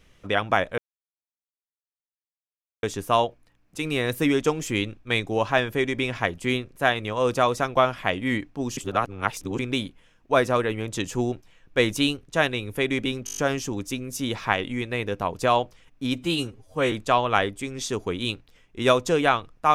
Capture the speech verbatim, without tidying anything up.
两百二十艘。今年四月中旬，美国和菲律宾海军在纽俄礁相关海域部署的军力。外交人员指出，北京占领菲律宾专属经济海域内的岛礁，一定会招来军事回应，也要这样大